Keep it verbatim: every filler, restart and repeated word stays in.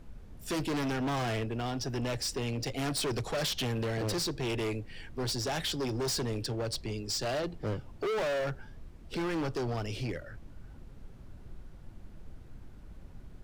thinking in their mind and on to the next thing to answer the question they're right. anticipating versus actually listening to what's being said right. or hearing what they want to hear.